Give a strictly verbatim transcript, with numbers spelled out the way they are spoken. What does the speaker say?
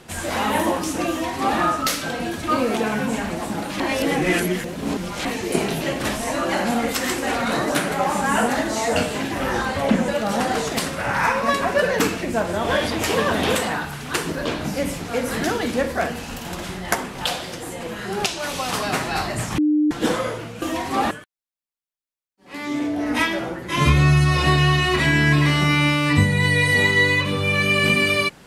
It's, it's really different.